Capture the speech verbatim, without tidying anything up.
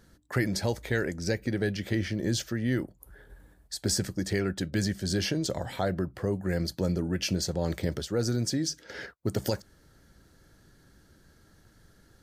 Creighton's healthcare executive education is for you. Specifically tailored to busy physicians, our hybrid programs blend the richness of on-campus residencies with the flexibility